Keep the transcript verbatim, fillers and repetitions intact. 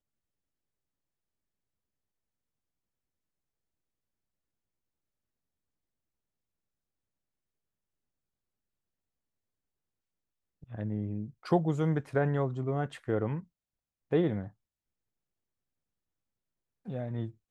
Yani çok uzun bir tren yolculuğuna çıkıyorum, değil mi? Yani